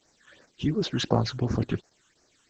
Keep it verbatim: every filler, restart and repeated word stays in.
He was responsible for